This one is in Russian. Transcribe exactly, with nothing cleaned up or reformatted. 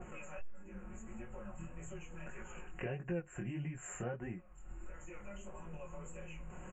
Когда цвели сады.